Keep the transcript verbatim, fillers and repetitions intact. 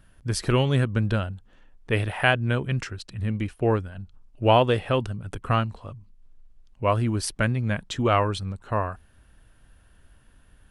This could only have been done. They had had no interest in him before then, while they held him at the crime club, while he was spending that two hours in the car.